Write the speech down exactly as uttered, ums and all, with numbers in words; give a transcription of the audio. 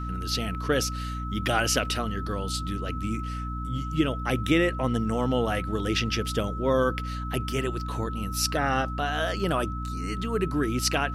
in the sand. Chris, you got to stop telling your girls to do like the, you, you know, I get it on the normal, like relationships don't work. I get it with Courtney and Scott, but, you know, I to a degree, Scott